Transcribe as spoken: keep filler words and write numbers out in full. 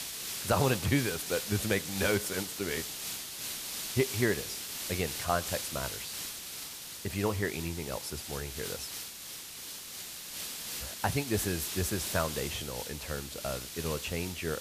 because I want to do this, but this makes no sense to me. Here, here it is. Again, context matters. If you don't hear anything else this morning, hear this. I think this is this is foundational in terms of it'll change your